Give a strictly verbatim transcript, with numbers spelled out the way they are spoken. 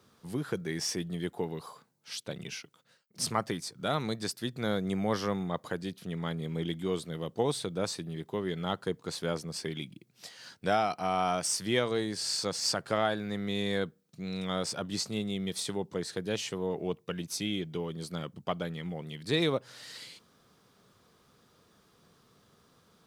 выхода из средневековых штанишек. Смотрите, да, мы действительно не можем обходить вниманием религиозные вопросы, да, средневековье накрепко связано с религией, да, а с верой, с сакральными с объяснениями всего происходящего от политии до, не знаю, попадания молнии в дерево.